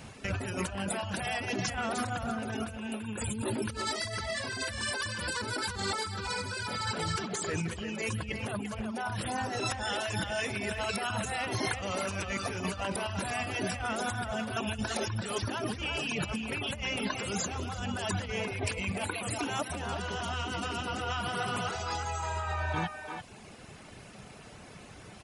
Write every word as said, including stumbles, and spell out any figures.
मिलने की तमन्ना है, इरादा है और एक वादा है जानम, जो कभी हम मिले तो ज़माना देखेगा अपना प्यार।